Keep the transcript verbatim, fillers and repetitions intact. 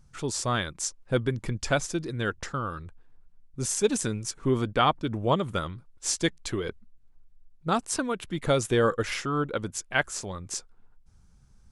social science have been contested in their turn, the citizens who have adopted one of them stick to it, not so much because they are assured of its excellence,